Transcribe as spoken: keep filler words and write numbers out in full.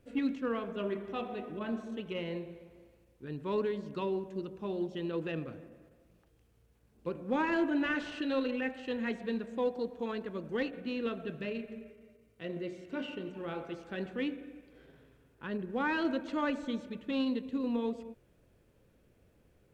future of the Republic once again when voters go to the polls in November. But while the national election has been the focal point of a great deal of debate and discussion throughout this country, and while the choices between the two most